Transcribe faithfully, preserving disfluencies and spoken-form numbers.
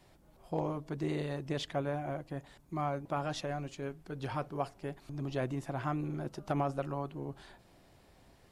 خو په دې دیرش کاله کې ما په هغه شیانو چې په جهاد وخت کې د مجاهدین سره هم تماس درلود او